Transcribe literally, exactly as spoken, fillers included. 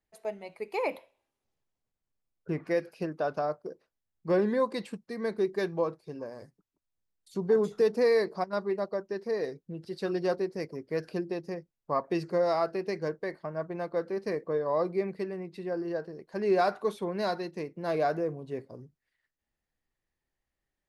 बचपन में? Cricket? Cricket खेलता था। गर्मियों की छुट्टी में क्रिकेट बहुत खेला है। सुबह अच्छा। उठते थे, खाना पीना करते थे, नीचे चले जाते थे, क्रिकेट खेलते थे, वापस घर आते थे, घर पे खाना पीना करते थे, कोई और गेम खेलने नीचे चले जाते थे, खाली रात को सोने आते थे, इतना याद है मुझे खाली।